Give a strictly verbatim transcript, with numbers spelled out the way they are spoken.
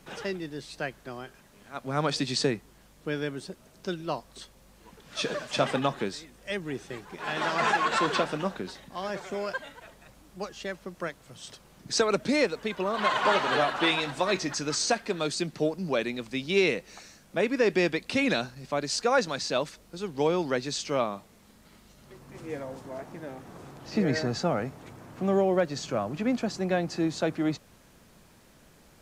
Attended a stag night. How, how much did you see? Where there was the lot. Ch chuff and knockers? Everything. And I saw chuff and knockers? I thought, what she had for breakfast. So it appeared that people aren't that bothered about being invited to the second most important wedding of the year. Maybe they'd be a bit keener if I disguise myself as a royal registrar. fifteen-year-old, like, you know. Excuse yeah. me, sir, sorry. From the Royal Registrar, would you be interested in going to Sophie Rees?